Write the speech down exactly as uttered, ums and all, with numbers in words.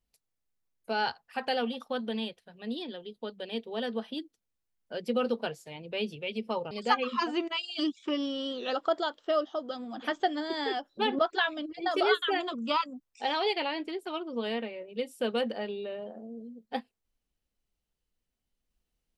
فحتى لو ليه اخوات بنات، فاهماني؟ لو ليه اخوات بنات وولد وحيد دي برضو كارثه، يعني بعيدي بعيدي فورا ان ده هينفع. حظي منيل في العلاقات العاطفيه والحب عموما، حاسه ان انا بطلع من هنا بقع هنا بجد. انا هقول لك على حاجه، انت لسه برضه صغيره، يعني لسه بادئه ال